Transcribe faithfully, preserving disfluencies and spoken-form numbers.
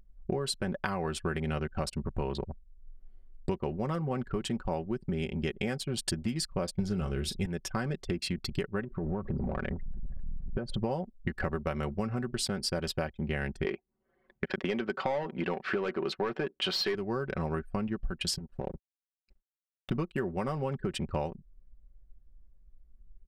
or spend hours writing another custom proposal. Book a one-on-one coaching call with me and get answers to these questions and others in the time it takes you to get ready for work in the morning. Best of all, you're covered by my one hundred percent satisfaction guarantee. If at the end of the call you don't feel like it was worth it, just say the word and I'll refund your purchase in full. To book your one-on-one coaching call,